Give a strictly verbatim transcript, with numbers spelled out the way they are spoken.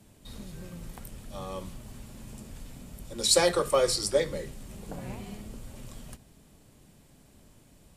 Um, and the sacrifices they made.